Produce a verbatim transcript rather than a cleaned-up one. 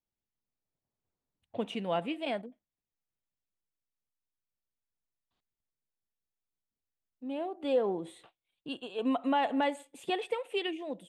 Continuar vivendo. Meu Deus. E, e- ma- ma- mas, se eles têm um filho juntos?